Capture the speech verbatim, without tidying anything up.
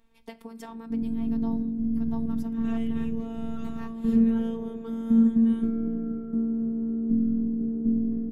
แต่ผลจะออกมาเป็นยังไงก็ต้องก็ต้องรับสภาพนะนะคะ